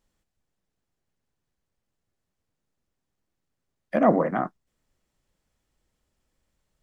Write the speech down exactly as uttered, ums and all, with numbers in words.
Era buena.